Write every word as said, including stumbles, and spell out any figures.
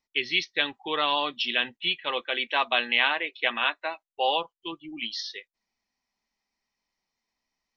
Esiste ancora oggi l'antica località balneare chiamata Porto di Ulisse.